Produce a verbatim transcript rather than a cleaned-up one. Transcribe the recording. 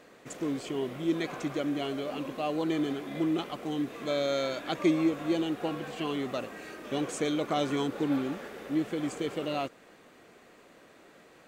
exposition bii nekk ci Diamniadio en tout cas wane na ne mun na accueillir yeneen compétition yu bare donc c'est l'occasion pour ñun ñu féliciter fédération